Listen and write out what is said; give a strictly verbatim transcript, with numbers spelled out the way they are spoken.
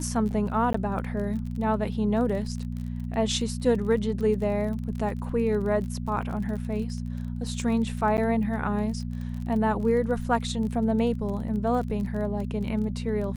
something odd about her, now that he noticed, as she stood rigidly there with that queer red spot on her face, a strange fire in her eyes, and that weird reflection from the maple enveloping her like an immaterial